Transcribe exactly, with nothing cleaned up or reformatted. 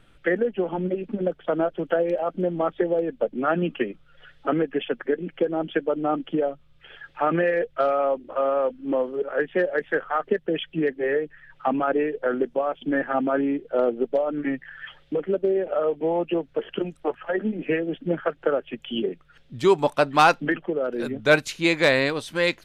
पहले जो हमने इतने नुकसानात उठाए, आपने माँ से वाये बदनामी के, हमें दहशतगर्दी के नाम से बदनाम किया, हमें आ, आ, ऐसे ऐसे खाके पेश किए गए हमारे लिबास में, हमारी जुबान में, मतलब वो जो पश्चिम प्रोफाइलिंग है उसने हर तरह से की है। जो मुकदमात बिल्कुल आ रही है दर्ज किए गए हैं उसमें एक